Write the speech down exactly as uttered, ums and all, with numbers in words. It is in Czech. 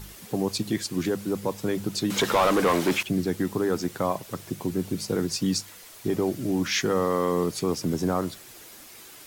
pomocí těch služeb zaplacených to celý překládáme do angličtiny z jakýkoliv jazyka a pak ty cognitive services jedou už, co zase mezinárodní